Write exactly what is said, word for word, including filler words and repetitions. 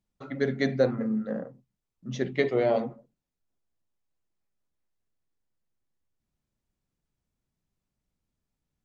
كبير جدا من من شركته يعني.